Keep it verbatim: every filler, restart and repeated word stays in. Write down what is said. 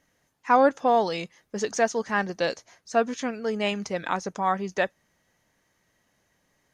Howard Pawley, the successful candidate, subsequently named him as the party's deputy.